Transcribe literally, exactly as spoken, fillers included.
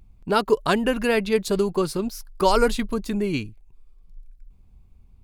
నాకు under graduate చదువు కోసం స్కాలర్షిప్ వచ్చింది.